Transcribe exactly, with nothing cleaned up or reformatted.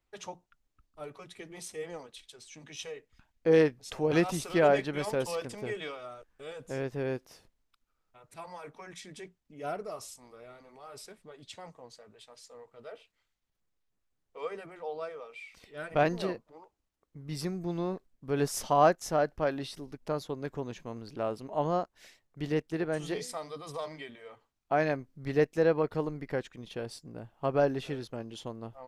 çok alkol tüketmeyi sevmiyorum açıkçası. Çünkü şey Evet, mesela ben tuvalet sırada ihtiyacı bekliyorum mesela tuvaletim sıkıntı. geliyor ya. Evet. Evet, evet. Ya tam alkol içilecek yer de aslında yani maalesef ben içmem konserde şahsen o kadar. Öyle bir olay var. Yani Bence bilmiyorum bu bizim bunu böyle saat saat paylaşıldıktan sonra konuşmamız lazım. Ama biletleri otuz bence Nisan'da da zam geliyor. aynen biletlere bakalım birkaç gün içerisinde. Evet. Haberleşiriz bence sonra.